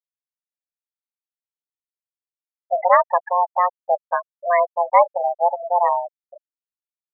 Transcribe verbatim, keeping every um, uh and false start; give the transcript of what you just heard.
Игра какая-то отступа, мои создатели не разбираются.